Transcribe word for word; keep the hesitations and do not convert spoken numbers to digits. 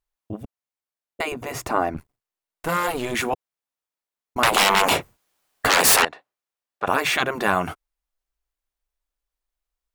What did you say this time? The usual. My God, I said, but I shut him down.